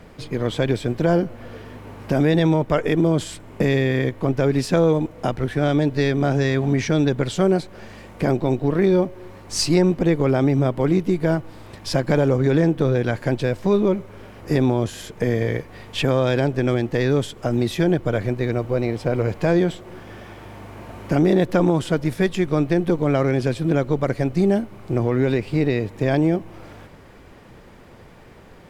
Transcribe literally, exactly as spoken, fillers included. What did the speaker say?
y Rosario Central. También hemos, hemos eh, contabilizado aproximadamente más de un millón de personas que han concurrido, siempre con la misma política, sacar a los violentos de las canchas de fútbol. Hemos eh, llevado adelante noventa y dos admisiones para gente que no puede ingresar a los estadios. También estamos satisfechos y contentos con la organización de la Copa Argentina, nos volvió a elegir este año.